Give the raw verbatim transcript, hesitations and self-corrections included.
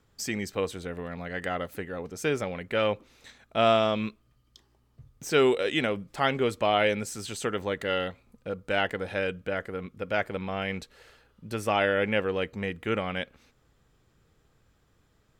seeing these posters everywhere. I'm like, I gotta figure out what this is. I want to go. Um, so uh, you know, time goes by, and this is just sort of like a, a back of the head, back of the the back of the mind desire. I never like made good on it.